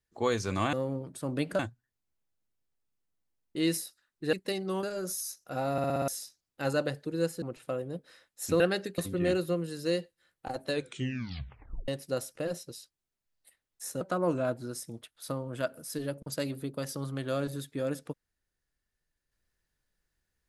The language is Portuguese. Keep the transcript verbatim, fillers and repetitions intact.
Coisa, não é? São, são bem caros. Isso. Já que tem nomes, as, as aberturas dessas, como eu te falei, né? São geralmente os Entendi. primeiros, vamos dizer, até quinhentos das peças são catalogados, assim, tipo, são, já, você já consegue ver quais são os melhores e os piores.